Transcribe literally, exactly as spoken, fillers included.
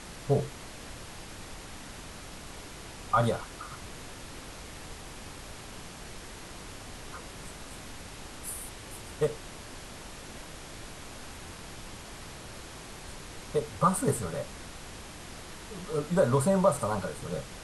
お、ありゃ。え、え、バスですよね。いわゆる路線バスかなんかですよね。